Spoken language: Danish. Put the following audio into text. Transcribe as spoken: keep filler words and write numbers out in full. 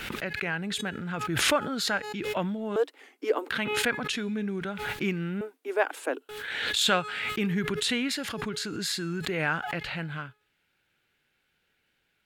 at gerningsmanden har befundet sig i området i omkring femogtyve minutter inden i hvert fald. Så en hypotese fra politiets side, det er, at han har